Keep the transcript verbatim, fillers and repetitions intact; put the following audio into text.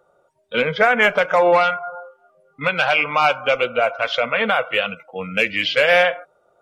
الإنسان يتكون من هالمادة بالذات، هسه ما ينافي أن تكون نجسة